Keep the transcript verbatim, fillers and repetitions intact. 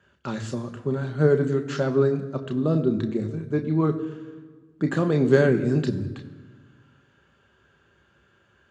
I thought, when I heard of your traveling up to London together, that you were becoming very intimate.